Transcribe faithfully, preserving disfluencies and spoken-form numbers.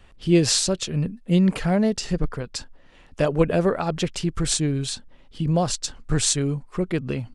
He is such an incarnate hypocrite that whatever object he pursues, he must pursue crookedly.